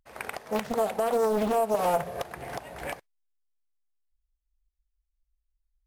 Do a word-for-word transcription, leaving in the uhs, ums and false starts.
Thanks a lot. By the way, we have uh,